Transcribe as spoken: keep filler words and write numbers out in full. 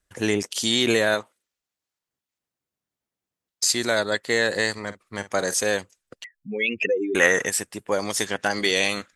Lil Killer. Sí, la verdad que eh, me, me parece muy increíble ese tipo de música también.